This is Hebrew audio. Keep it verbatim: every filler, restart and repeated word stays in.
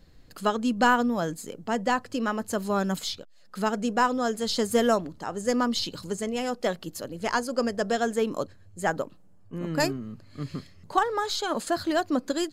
כבר דיברנו על זה, בדקתי מה מצבו הנפשי, כבר דיברנו על זה שזה לא מותר, וזה ממשיך, וזה נהיה יותר קיצוני, ואז הוא גם מדבר על זה עם עוד, זה אדום, אוקיי? כל מה שהופך להיות מטריד